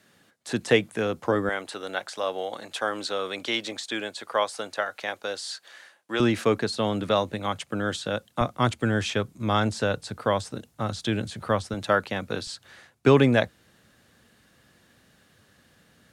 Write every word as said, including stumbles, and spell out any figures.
to take the program to the next level in terms of engaging students across the entire campus, really focused on developing entrepreneurship, uh, entrepreneurship mindsets across the uh, students across the entire campus, building that